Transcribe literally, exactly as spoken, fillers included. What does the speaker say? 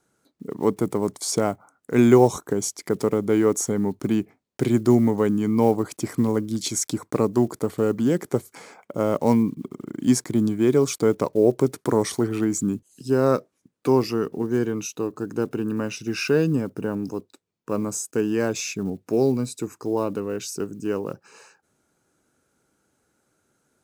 Вот эта вот вся лёгкость, которая даётся ему при придумывании новых технологических продуктов и объектов, э, он искренне верил, что это опыт прошлых жизней. Я тоже уверен, что когда принимаешь решение, прям вот по-настоящему, полностью вкладываешься в дело